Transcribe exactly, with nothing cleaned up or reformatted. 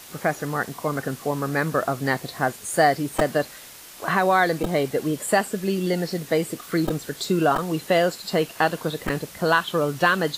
Professor Martin Cormacan, former member of NEPID, has said. He said that how Ireland behaved, that we excessively limited basic freedoms for too long. We failed to take adequate account of collateral damage